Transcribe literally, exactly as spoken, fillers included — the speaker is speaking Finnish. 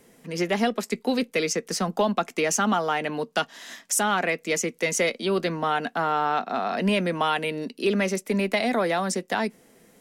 Niin sitä helposti kuvittelisi, että se on kompakti ja samanlainen, mutta saaret ja sitten se Juutinmaan ää, ää, niemimaa, niin ilmeisesti niitä eroja on sitten aika